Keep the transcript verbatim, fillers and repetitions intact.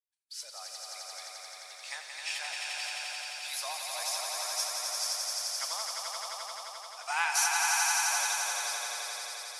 said I to Leeway. It can't be shattered. She's off by sunrise. Come on. Avast!